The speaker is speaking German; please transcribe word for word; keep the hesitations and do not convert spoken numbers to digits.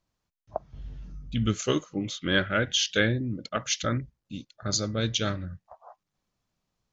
Die Bevölkerungsmehrheit stellen mit Abstand die Aserbaidschaner.